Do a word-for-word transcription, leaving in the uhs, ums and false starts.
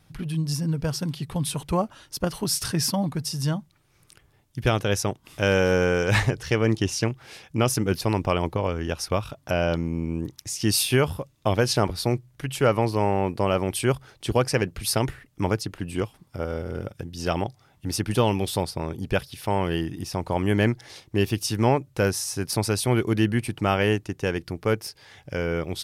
plus d'une dizaine de personnes qui comptent sur toi. C'est pas trop stressant au quotidien? Hyper intéressant. Euh, très bonne question. Non, c'est sûr, on en parlait encore euh, hier soir. Euh, ce qui est sûr, en fait, j'ai l'impression que plus tu avances dans, dans l'aventure, tu crois que ça va être plus simple, mais en fait, c'est plus dur, euh, bizarrement. Mais c'est plus dur dans le bon sens, hein, hyper kiffant et, et c'est encore mieux même. Mais effectivement, tu as cette sensation de, au début, tu te marrais, tu étais avec ton pote, euh, on,